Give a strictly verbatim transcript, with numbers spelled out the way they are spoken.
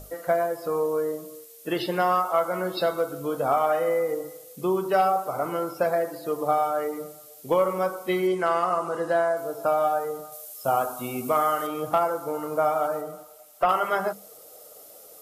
देखै सोए, तृष्णा अगन शब्द बुझाए, दूजा भरम सहज सुभाए, गुरमति नाम हृदय बसाए, साची बाणी हर गुण गाए। तन मह